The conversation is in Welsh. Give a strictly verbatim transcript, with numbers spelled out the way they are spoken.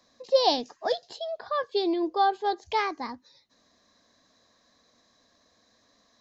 Deg, wyt ti'n cofio nhw'n gorfod gadael?